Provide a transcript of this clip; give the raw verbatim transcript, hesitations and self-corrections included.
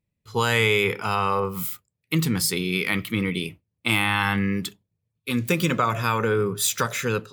play of intimacy and community. And in thinking about how to structure the